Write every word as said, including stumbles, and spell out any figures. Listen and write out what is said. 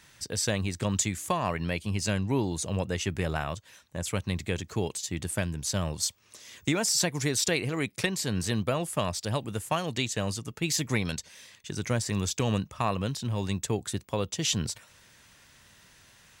are saying he's gone too far in making his own rules on what they should be allowed. They're threatening to go to court to defend themselves. The U S Secretary of State Hillary Clinton's in Belfast to help with the final details of the peace agreement. She's addressing the Stormont Parliament and holding talks with politicians.